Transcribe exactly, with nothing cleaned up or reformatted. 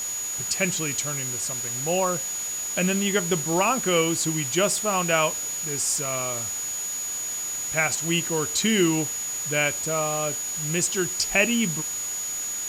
potentially turn into something more. And then you have the Broncos, who we just found out this uh, past week or two that uh, Mister Teddy